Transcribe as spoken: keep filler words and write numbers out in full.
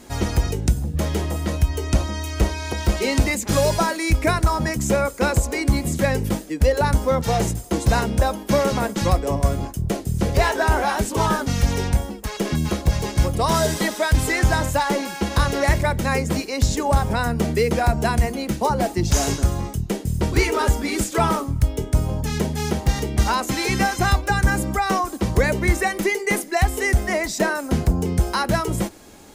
In this global economic circus, we need strength, the will and purpose to stand up firm and trod on, together as one. Put all differences aside and recognize the issue at hand, bigger than any politician. We must be strong. As leaders have done us proud, representing this blessed nation. Adams